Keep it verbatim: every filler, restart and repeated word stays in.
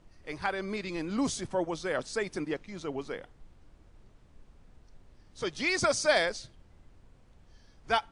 and had a meeting, and Lucifer was there. Satan, the accuser, was there. So Jesus says that